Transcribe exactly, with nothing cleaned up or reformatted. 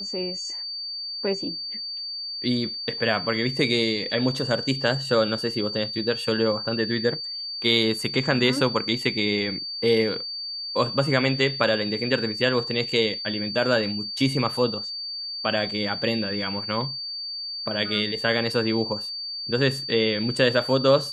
Entonces, pues sí. Y espera, porque viste que hay muchos artistas, yo no sé si vos tenés Twitter, yo leo bastante Twitter, que se quejan de Ujú. eso porque dice que eh, os- básicamente para la inteligencia artificial vos tenés que alimentarla de muchísimas fotos para que aprenda, digamos, ¿no? Para que Ujú. le salgan esos dibujos. Entonces, eh, muchas de esas fotos